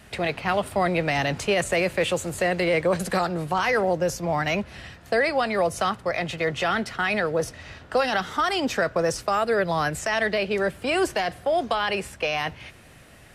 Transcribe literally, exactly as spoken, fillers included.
To a California man, and T S A officials in San Diego has gone viral this morning. thirty-one-year-old software engineer John Tyner was going on a hunting trip with his father-in-law on Saturday. He refused that full-body scan.